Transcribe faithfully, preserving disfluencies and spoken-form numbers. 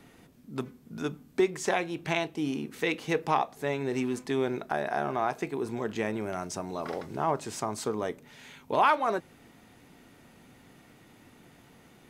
The, the big saggy panty fake hip hop thing that he was doing, I, I don't know, I think it was more genuine on some level. Now it just sounds sort of like, well, I want to